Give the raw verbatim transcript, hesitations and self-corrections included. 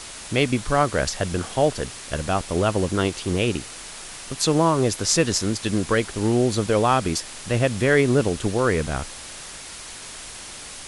Maybe progress had been halted at about the level of nineteen eighty. But so long as the citizens didn't break the rules of their lobbies, they had very little to worry about.